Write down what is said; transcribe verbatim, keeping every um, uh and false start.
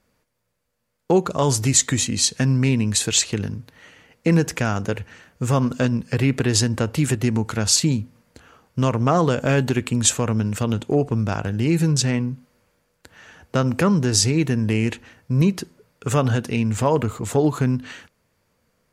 Ook als discussies en meningsverschillen in het kader van een representatieve democratie normale uitdrukkingsvormen van het openbare leven zijn, dan kan de zedenleer niet van het eenvoudig volgen